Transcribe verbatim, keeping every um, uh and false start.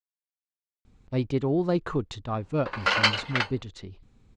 They did all they could to divert me from this morbidity.